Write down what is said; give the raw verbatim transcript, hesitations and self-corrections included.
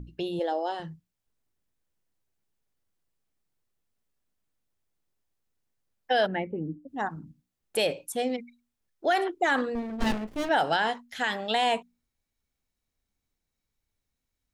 กี่ปีแล้วอะเออหมายถึงที่ทำเจ็ดใช่ไหมอ้วนจำมันที่แบบว่าครั้งแรก